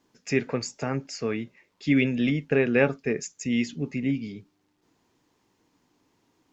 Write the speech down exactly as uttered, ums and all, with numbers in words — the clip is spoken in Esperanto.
cirkonstancoj, kiujn li tre lerte sciis utiligi.